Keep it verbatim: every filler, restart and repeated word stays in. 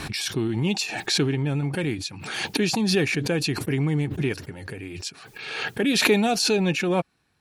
историческую нить к современным корейцам. То есть нельзя считать их прямыми предками корейцев. Корейская нация начала